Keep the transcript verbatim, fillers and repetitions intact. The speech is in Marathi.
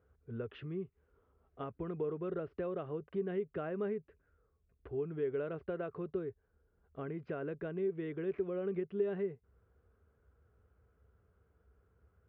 लक्ष्मी, आपण बरोबर रस्त्यावर आहोत की नाही काय माहीत. फोन वेगळा रस्ता दाखवतोय आणि चालकाने वेगळेच वळण घेतले आहे.